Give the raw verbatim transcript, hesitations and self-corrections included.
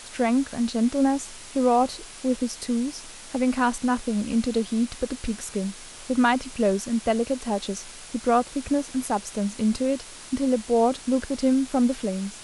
Strength and gentleness he wrought with his tools, having cast nothing into the heat but the pigskin. With mighty blows and delicate touches he brought thickness and substance into it until the board looked at him from the flames.